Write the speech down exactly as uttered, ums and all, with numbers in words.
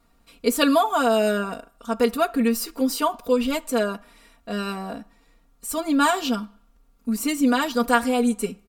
Et seulement, euh, rappelle-toi que le subconscient projette euh, euh, son image ou ses images dans ta réalité.